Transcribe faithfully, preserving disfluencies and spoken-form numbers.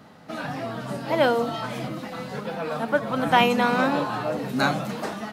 Hello. Dapat punta tayo ng... ng...